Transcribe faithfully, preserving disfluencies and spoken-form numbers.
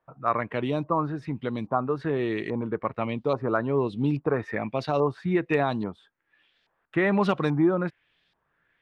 Arrancaría entonces implementándose en el departamento hacia el año dos mil trece. Han pasado siete años. ¿Qué hemos aprendido en este